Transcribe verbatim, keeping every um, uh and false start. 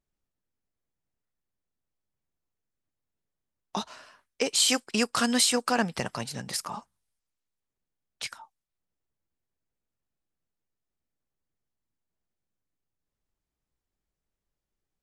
あ、え、塩、床の塩辛みたいな感じなんですか？違う。